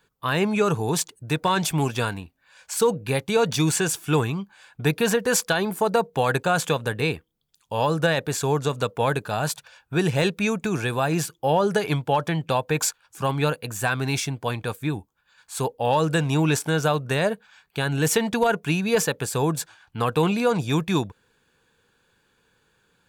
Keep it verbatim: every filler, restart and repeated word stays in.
I am your host Dipansh Moorjani. So get your juices flowing because it is time for the podcast of the day. All the episodes of the podcast will help you to revise all the important topics from your examination point of view. So all the new listeners out there can listen to our previous episodes not only on YouTube